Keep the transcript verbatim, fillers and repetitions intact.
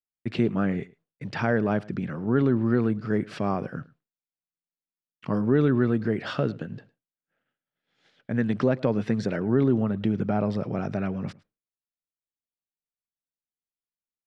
dedicate my entire life to being a really, really great father or a really, really great husband, and then neglect all the things that I really want to do, the battles that, what I, that I want to